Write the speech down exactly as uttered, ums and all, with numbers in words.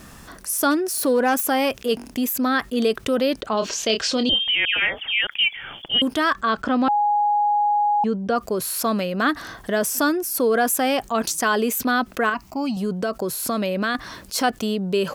सन् सोह्र सय एकतिसमा इलेक्टोरेट अफ सेक्सोनी एउटा आक्रमण युद्धको समयमा र सन् सोह्र सय अठचालिसमा प्रागको युद्धको समयमा क्षति बेहोर्छ।